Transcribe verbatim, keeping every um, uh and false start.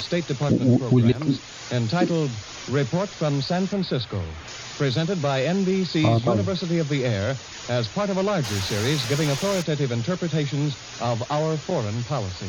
State Department programs entitled Report from San Francisco, presented by N B C's uh-huh. University of the Air as part of a larger series giving authoritative interpretations of our foreign policy.